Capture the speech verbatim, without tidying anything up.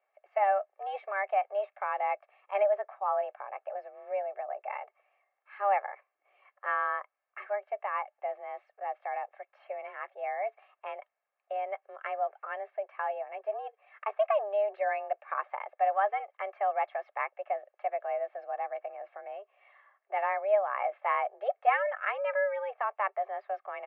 So niche market, niche product, and it was a quality product. It was really, really good. However, uh, I worked at that business, that startup, for two and a half years, and in, I will honestly tell you, and I didn't even, I think I knew during the process, but it wasn't until retrospect, because typically this is what everything is for me, that I realized that deep down, I never really thought that business was going